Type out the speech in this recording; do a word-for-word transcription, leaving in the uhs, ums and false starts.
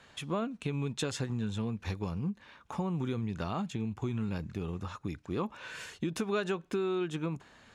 오십 원, 긴 문자 사진 전송은 백 원, 콩은 무료입니다. 지금 보이는 라디오로도 하고 있고요. 유튜브 가족들 지금